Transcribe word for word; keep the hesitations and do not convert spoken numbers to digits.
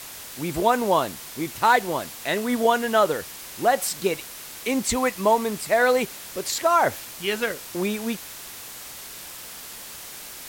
We've won one, we've tied one, and we won another. Let's get into it momentarily. But Scarf. Yes, sir. We, we